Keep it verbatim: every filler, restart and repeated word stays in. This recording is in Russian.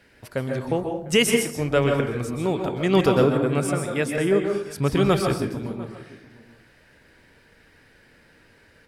в Comedy Hall. десять секунд до выхода на сцену, ну, там, минута до выхода на сцену. Я стою, смотрю на все это и думаю...